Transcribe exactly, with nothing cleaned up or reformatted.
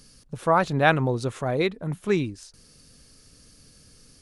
The frightened animal is afraid and flees.